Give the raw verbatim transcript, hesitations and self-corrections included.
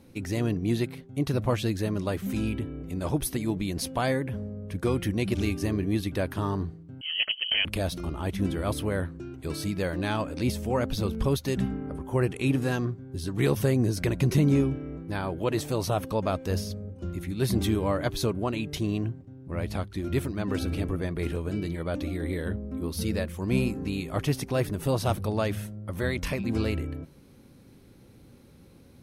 examined music into the Partially Examined Life feed in the hopes that you will be inspired to go to nakedly examined music dot com, podcast on iTunes or elsewhere. You'll see there are now at least four episodes posted. I've recorded eight of them. This is a real thing. This is going to continue. Now, what is philosophical about this? If you listen to our episode one eighteen, where I talk to different members of Camper Van Beethoven than you're about to hear here, you will see that for me, the artistic life and the philosophical life are very tightly related.